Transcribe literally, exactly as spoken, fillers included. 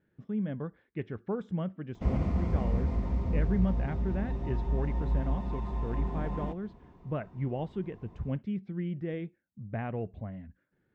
member, get your first month for just twenty-three dollars. Every month after that is forty percent off, so it's thirty-five dollars. But you also get the twenty-three day battle plan.